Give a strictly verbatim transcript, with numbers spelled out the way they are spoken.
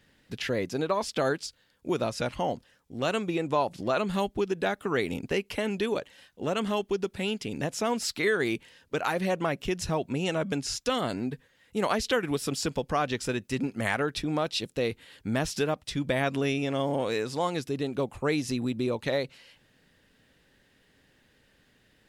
the trades. And it all starts with us at home. Let them be involved. Let them help with the decorating. They can do it. Let them help with the painting. That sounds scary, but I've had my kids help me, and I've been stunned. You know, I started with some simple projects that it didn't matter too much if they messed it up too badly. You know, as long as they didn't go crazy, we'd be okay.